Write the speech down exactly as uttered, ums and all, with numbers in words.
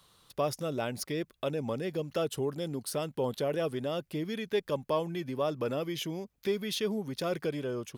આસપાસના લેન્ડસ્કેપ અને મને ગમતા છોડને નુકસાન પહોંચાડ્યા વિના કેવી રીતે કમ્પાઉન્ડની દિવાલ બનાવીશું તે વિશે હું વિચાર કરી રહ્યો છું.